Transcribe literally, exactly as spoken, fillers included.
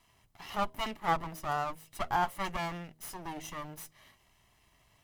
help them problem solve, to offer them solutions,